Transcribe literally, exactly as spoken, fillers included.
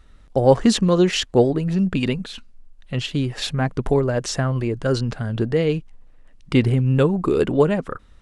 all his mother's scoldings and beatings, and she smacked the poor lad soundly a dozen times a day, did him no good whatever.